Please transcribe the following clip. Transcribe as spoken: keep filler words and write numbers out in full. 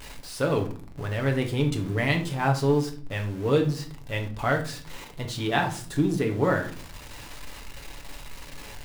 So whenever they came to grand castles and woods and parks, and she asked Tuesday where,